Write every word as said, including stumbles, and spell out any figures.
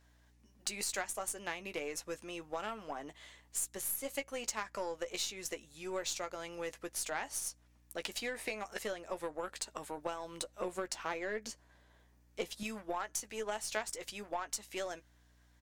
Do Stress Less in ninety days with me one-on-one, specifically tackle the issues that you are struggling with with stress. Like if you're feeling, feeling overworked, overwhelmed, overtired, if you want to be less stressed, if you want to feel